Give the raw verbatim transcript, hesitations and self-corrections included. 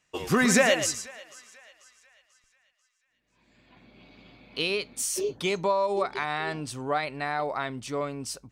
presents. It's Gibbo, and right now I'm joined